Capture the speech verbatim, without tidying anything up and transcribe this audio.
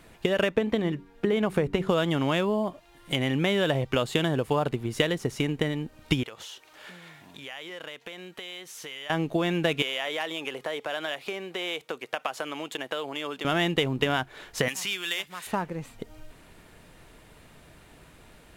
que de repente en el pleno festejo de Año Nuevo, en el medio de las explosiones de los fuegos artificiales, se sienten tiros. Y ahí de repente se dan cuenta que hay alguien que le está disparando a la gente. Esto que está pasando mucho en Estados Unidos últimamente es un tema sensible. Las masacres.